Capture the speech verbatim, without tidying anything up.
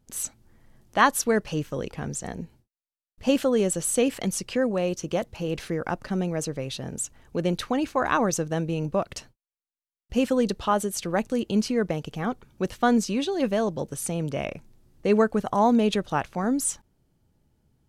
That's where Payfully comes in. Payfully is a safe and secure way to get paid for your upcoming reservations, within twenty-four hours of them being booked. Payfully deposits directly into your bank account, with funds usually available the same day. They work with all major platforms,